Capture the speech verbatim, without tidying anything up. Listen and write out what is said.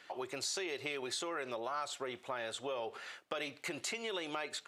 We can see it here. We saw it in the last replay as well, but he continually makes